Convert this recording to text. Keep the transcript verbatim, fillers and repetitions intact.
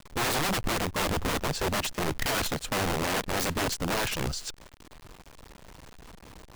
There was another party conference at which the Catholics were the right was against the Nationalists.